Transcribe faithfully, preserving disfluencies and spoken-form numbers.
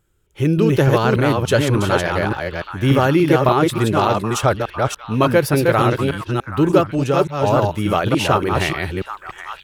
ہندو تہوار میں جشن منایا گیا۔ دیوالی کے پانچ دن بعد چھٹ، مکر سنکرانتی، درگا پوجا اور دیوالی شامل ہیں۔